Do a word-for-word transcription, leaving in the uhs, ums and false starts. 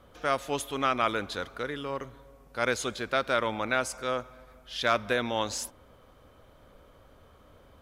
A fost un an al încercărilor care societatea românească și-a demonstrat